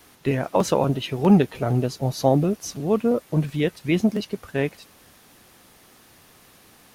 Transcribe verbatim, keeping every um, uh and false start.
Der außerordentlich runde Klang des Ensembles wurde und wird wesentlich geprägt